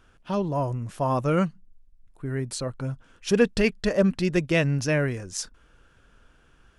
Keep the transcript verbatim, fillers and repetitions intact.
"How long, father," queried Sarka, "should it take to empty the Gens areas?"